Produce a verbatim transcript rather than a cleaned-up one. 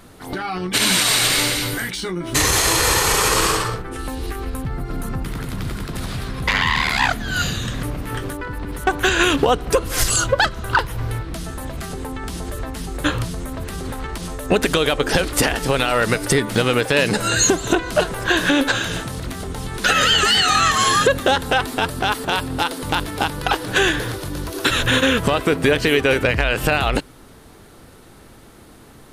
Down in now. Excellent work. What the fuck? What the go got clipped at one hour and fifteen minutes in? Fuck, they actually made that kind of sound.